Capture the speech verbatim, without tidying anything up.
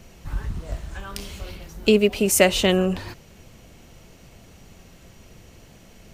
E V P session